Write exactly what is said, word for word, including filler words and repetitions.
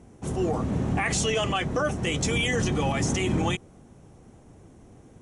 Four. Actually, on my birthday two years ago, I stayed in Wayne.